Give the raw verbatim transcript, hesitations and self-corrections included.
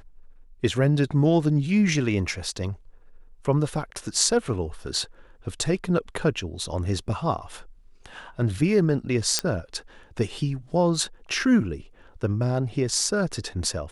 is rendered more than usually interesting from the fact that several authors have taken up cudgels on his behalf and vehemently assert that he was truly the man he asserted himself